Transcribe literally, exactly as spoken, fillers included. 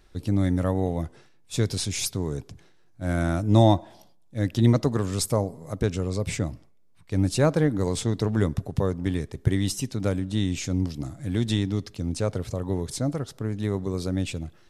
кино и мирового, все это существует. Но кинематограф же стал, опять же, разобщен. В кинотеатре голосуют рублем, покупают билеты. Привезти туда людей еще нужно. Люди идут в кинотеатры в торговых центрах, справедливо было замечено.